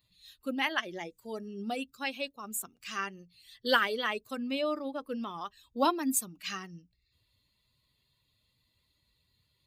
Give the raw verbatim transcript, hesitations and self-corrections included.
คุณแม่หลายๆคนไม่ค่อยให้ความสำคัญหลายๆคนไม่รู้กับคุณหมอว่ามันสำคัญ